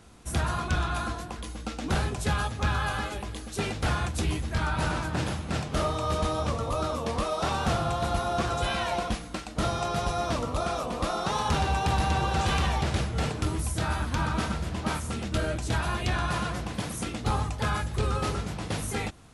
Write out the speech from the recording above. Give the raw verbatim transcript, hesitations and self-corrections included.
Sama mencapai cita-cita.